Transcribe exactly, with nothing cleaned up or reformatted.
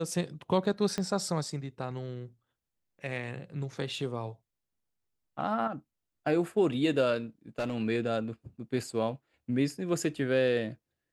Assim, qual que é a tua sensação, assim, de estar num, é, num festival? A, a euforia da de estar no meio da do do pessoal, mesmo se você tiver